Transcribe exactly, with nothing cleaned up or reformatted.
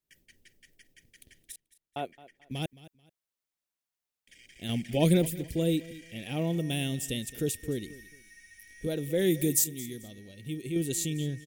I, my, my, my, and I'm walking up to the plate, and out on the mound stands Chris Pretty, who had a very good senior year, by the way. He he was a senior